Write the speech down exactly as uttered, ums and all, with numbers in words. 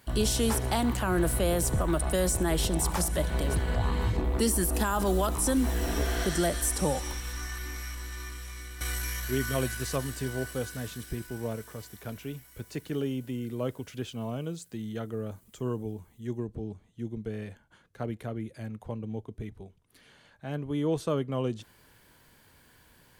issues and current affairs from a First Nations perspective. This is Carver Watson with Let's Talk. We acknowledge the sovereignty of all First Nations people right across the country, particularly the local traditional owners, the Yagara, Turrbal, Yugambeh, Yugambeh, Kabi Kabi and Quandamooka people. And we also acknowledge